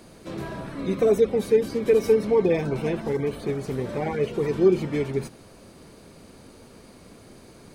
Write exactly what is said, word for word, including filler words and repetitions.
E trazer conceitos interessantes e modernos, né, de pagamento de serviços ambientais, corredores de biodiversidade.